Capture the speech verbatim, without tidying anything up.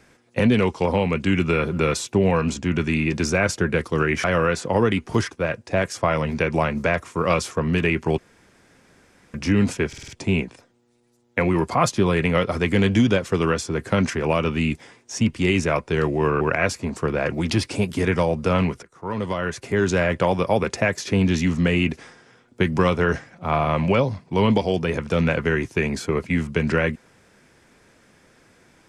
and in Oklahoma, due to the, the storms, due to the disaster declaration, I R S already pushed that tax filing deadline back for us from mid-April to June fifteenth. And we were postulating, are, are they going to do that for the rest of the country? A lot of the C P As out there were, were asking for that. We just can't get it all done with the Coronavirus CARES Act, all the, all the tax changes you've made, Big Brother. Um, well, lo and behold, they have done that very thing. So if you've been dragged